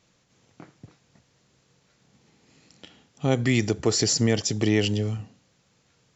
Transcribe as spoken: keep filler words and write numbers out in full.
обида после смерти брежнева